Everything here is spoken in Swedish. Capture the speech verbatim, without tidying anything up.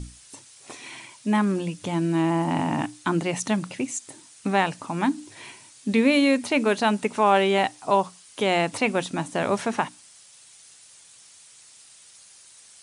Nämligen eh, André Strömqvist. Välkommen. Du är ju trädgårdsantikvarie och eh, trädgårdsmästare och författare.